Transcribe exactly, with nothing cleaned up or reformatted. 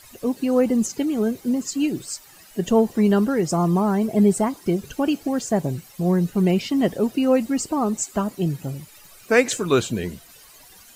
opioid and stimulant misuse. The toll-free number is online and is active twenty-four seven. More information at opioid response dot info. Thanks for listening.